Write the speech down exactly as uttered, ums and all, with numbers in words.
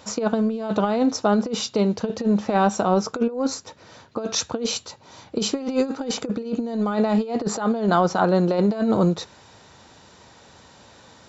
aus Jeremia dreiundzwanzig den dritten Vers ausgelost. Gott spricht: Ich will die übrig gebliebenen meiner Herde sammeln aus allen Ländern und